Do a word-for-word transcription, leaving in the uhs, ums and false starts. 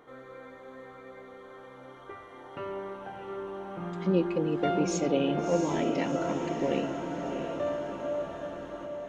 And you can either be sitting or lying down comfortably.